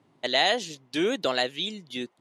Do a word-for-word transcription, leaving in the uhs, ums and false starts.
À l'âge de dans la ville de